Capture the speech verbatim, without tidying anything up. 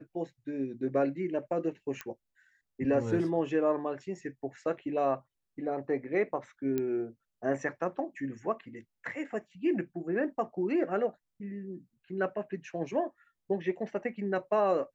poste de, de Baldi, il n'a pas d'autre choix. Il a ouais, seulement Gérard Martin, c'est pour ça qu'il a, il a intégré, parce que à un certain temps, tu le vois qu'il est très fatigué, il ne pouvait même pas courir alors qu'il, qu'il n'a pas fait de changement. Donc j'ai constaté qu'il n'a pas